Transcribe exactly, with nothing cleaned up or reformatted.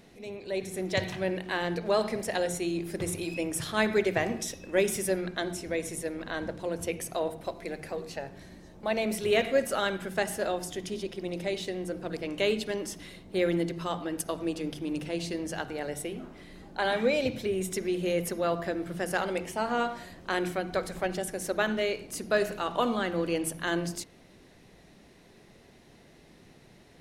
Good evening, ladies and gentlemen, and welcome to L S E for this evening's hybrid event, Racism, Anti-Racism and the Politics of Popular Culture. My name is Lee Edwards. I'm Professor of Strategic Communications and Public Engagement here in the Department of Media and Communications at the L S E. And I'm really pleased to be here to welcome Professor Annemiek Saha and Doctor Francesca Sobande to both our online audience and to